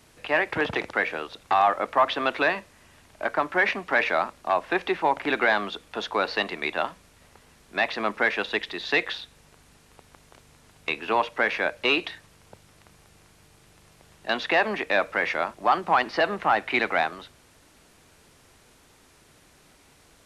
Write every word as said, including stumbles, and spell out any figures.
Characteristic pressures are approximately a compression pressure of fifty-four kilograms per square centimeter, maximum pressure sixty-six, exhaust pressure eight, and scavenge air pressure one point seven five kilograms